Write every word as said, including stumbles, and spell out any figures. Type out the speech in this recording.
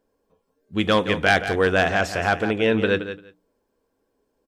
we don't get back to where that has to happen again. But it,